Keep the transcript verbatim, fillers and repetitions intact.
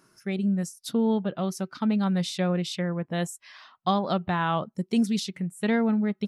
creating this tool, but also coming on the show to share with us all about the things we should consider when we're